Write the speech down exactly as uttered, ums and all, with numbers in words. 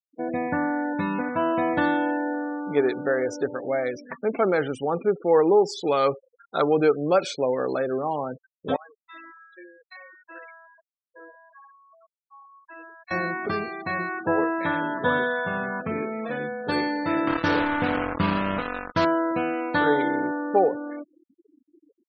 Get it various different ways. Let me play measures one through four a little slow. Uh, we'll do it much slower later on. One, two, and three, and four, and one, two, and three, and four. Three, four.